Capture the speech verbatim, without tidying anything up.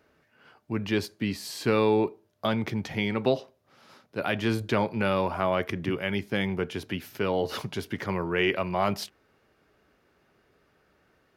would just be so uncontainable that I just don't know how I could do anything but just be filled, just become a, ra- a monster.